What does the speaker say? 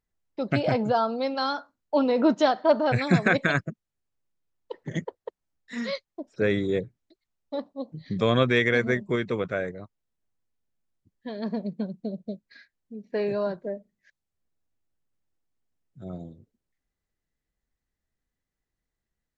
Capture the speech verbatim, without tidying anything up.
क्योंकि एग्जाम में ना उन्हें कुछ आता था ना हमें। सही है। दोनों देख रहे थे कि कोई तो बताएगा। सही बात है। हाँ।